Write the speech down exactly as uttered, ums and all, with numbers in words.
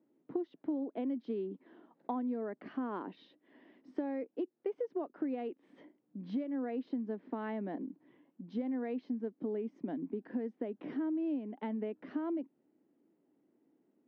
push-pull energy on your Akash. So it, this is what creates generations of firemen, generations of policemen, because they come in and they're karmic